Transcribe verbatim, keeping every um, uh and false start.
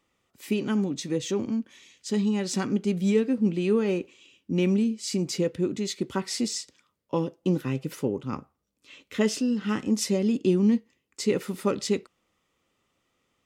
finder motivationen, så hænger det sammen med det virke, hun lever af, nemlig sin terapeutiske praksis og en række foredrag. Christel har en særlig evne til at få folk til at